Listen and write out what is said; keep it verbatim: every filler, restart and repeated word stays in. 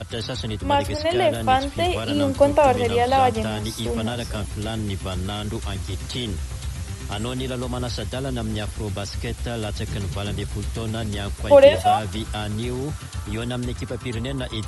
Más un elefante y un contador sería la ballena azul. Por eso